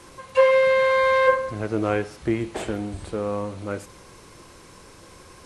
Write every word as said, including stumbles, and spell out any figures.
It had a nice beach and uh, nice